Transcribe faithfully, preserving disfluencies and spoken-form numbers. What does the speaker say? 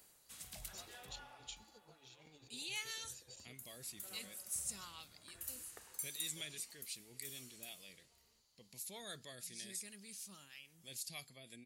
Yeah. I'm barfy from it. it. Stop. That is my description. We'll get into that later. But before our barfiness... You're gonna be fine. Let's talk about the